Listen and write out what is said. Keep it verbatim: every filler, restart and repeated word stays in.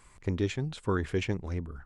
Conditions for efficient labor.